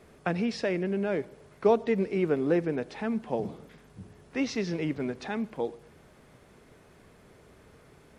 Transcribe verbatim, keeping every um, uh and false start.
And he's saying, no, no, no. God didn't even live in the temple. This isn't even the temple.